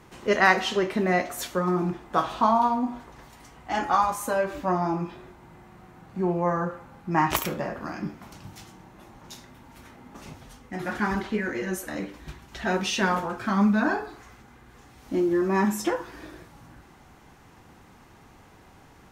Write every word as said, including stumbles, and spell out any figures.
It actually connects from the hall and also from your master bedroom. And behind here is a tub shower combo in your master.